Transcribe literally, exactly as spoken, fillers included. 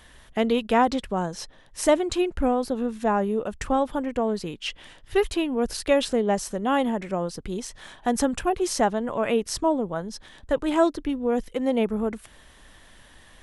And egad it was, seventeen pearls of a value of twelve hundred dollars each, fifteen worth scarcely less than nine hundred dollars apiece, and some twenty-seven or eight smaller ones that we held to be worth in the neighborhood of